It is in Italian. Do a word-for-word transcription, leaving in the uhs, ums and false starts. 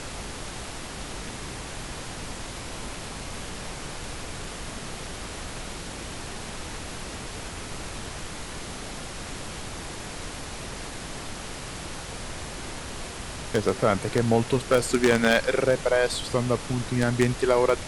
Esattamente, che molto spesso viene represso stando appunto in ambienti lavorativi